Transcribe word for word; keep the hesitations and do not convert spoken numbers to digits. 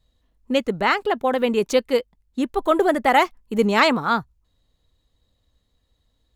நேத்து பேங்க்ல போட வேண்டிய செக்கு இப்ப கொண்டு வந்து தர, இது நியாயமா?